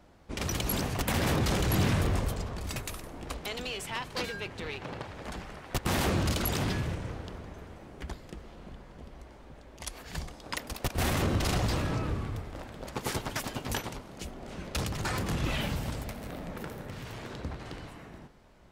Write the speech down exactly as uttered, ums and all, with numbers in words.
Enemy is halfway to victory.